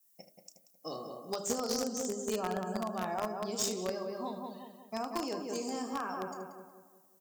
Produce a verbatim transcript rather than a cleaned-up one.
呃，我之后就是实习完了之后嘛，然后也许我有空，然后有机会的话，我